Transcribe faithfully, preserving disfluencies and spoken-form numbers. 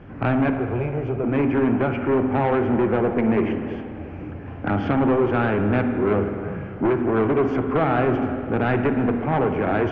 I met with leaders of the major industrial powers and developing nations. Now, some of those I met were, with were a little surprised that I didn't apologize